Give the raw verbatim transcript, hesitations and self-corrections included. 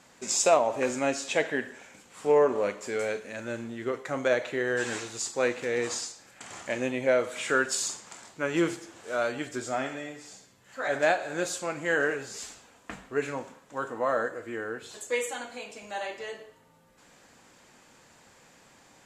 itself. It has a nice checkered floor look to it, and then you go come back here and there's a display case, and then you have shirts. Now you've uh, you've designed these, correct? And that and this one here is original work of art of yours. It's based on a painting that I did